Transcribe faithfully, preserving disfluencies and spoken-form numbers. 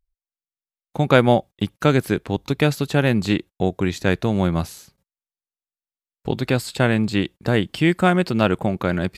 今回もいっかげつポッドキャストチャレンジお送りしたいと思います。ポッドキャストチャレンジだいきゅうかいめとなる今回のエピ